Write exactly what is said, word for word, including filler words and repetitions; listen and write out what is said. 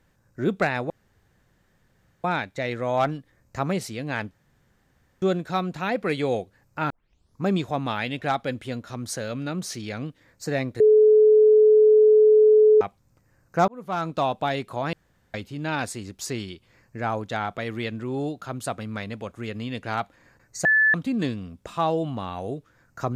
หรือแปลว่าว่าใจร้อนทำให้เสียงานส่วนคำท้ายประโยคอ่ะไม่มีความหมายนะครับเป็นเพียงคำเสริมน้ำเสียงแสดงถึงครับครับผู้ฟังต่อไปขอให้ไปที่หน้าสี่สิบสี่เราจะไปเรียนรู้คำศัพท์ใหม่ๆในบทเรียนนี้นะครับคำที่หนึ่งเผาเหมา